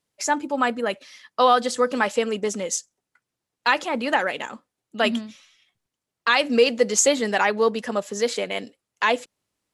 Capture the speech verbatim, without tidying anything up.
some people might be like, oh, I'll just work in my family business. I can't do that right now. Like, mm-hmm. I've made the decision that I will become a physician, and I